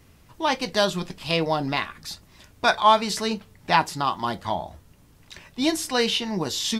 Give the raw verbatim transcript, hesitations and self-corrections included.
like it does with the K one Max. But obviously, that's not my call. The installation was super